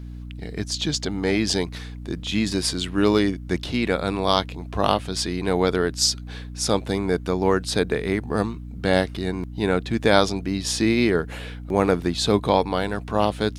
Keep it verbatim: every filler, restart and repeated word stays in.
It's just amazing that Jesus is really the key to unlocking prophecy. You know, whether it's something that the Lord said to Abram back in, you know, two thousand B C, or one of the so-called minor prophets